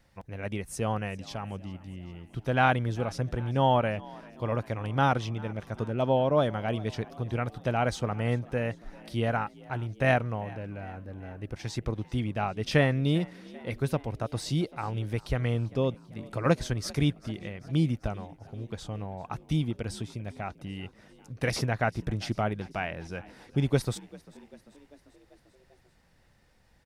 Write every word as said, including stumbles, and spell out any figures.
nella direzione, diciamo, di, di tutelare in misura sempre minore coloro che erano ai margini del mercato del lavoro e magari invece continuare a tutelare solamente chi era all'interno del, del, dei processi produttivi da decenni, e questo ha portato sì a un invecchiamento di coloro che sono iscritti e militano o comunque sono attivi presso i sindacati, i tre sindacati principali del paese. Quindi questo